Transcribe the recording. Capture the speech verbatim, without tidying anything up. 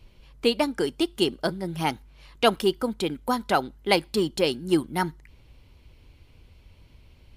thì đang gửi tiết kiệm ở ngân hàng, trong khi công trình quan trọng lại trì trệ nhiều năm.